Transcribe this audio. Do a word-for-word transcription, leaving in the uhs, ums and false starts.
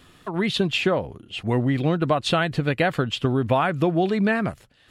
Recent shows where we learned about scientific efforts to revive the woolly mammoth.